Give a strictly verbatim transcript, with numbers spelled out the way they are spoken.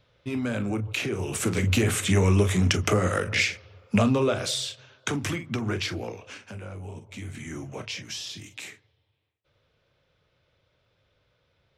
Many men would kill for the gift you're looking to purge. Nonetheless, complete the ritual, and I will give you what you seek.